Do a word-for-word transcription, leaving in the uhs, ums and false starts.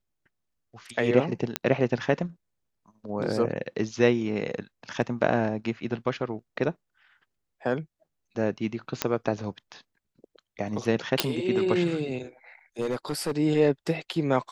وفي ايوه رحلة ال- رحلة الخاتم، بالظبط. وازاي الخاتم بقى جه في ايد البشر وكده. حلو. ده دي دي القصة بقى بتاعت الهوبت، يعني ازاي الخاتم جه في ايد البشر. اوكي، يعني القصة دي هي بتحكي ما